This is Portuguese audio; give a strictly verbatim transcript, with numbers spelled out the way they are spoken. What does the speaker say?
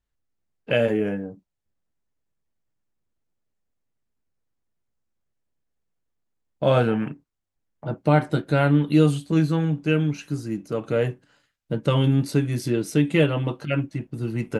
É, é, é. Olha, a parte da carne, eles utilizam um termo esquisito, ok? Então eu não sei dizer. Sei que era uma carne tipo de